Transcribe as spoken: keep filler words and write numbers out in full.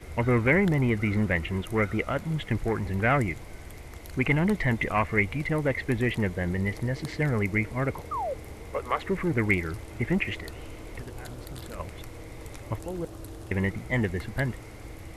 Although very many of these inventions were of the utmost importance and value, we cannot attempt to offer a detailed exposition of them in this necessarily brief article, but must refer the reader, if interested, to the patents themselves, a full list given at the end of this appendix.